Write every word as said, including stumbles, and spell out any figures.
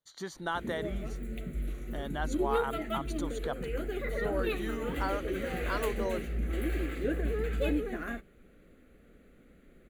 It's just not that easy, and that's why I'm I'm still skeptical. So are you? I don't, I don't know if.